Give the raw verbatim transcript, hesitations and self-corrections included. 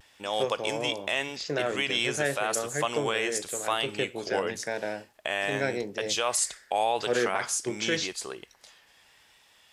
No, but in the end, it really is a fast and fun ways to find new chords and adjust all the tracks immediately.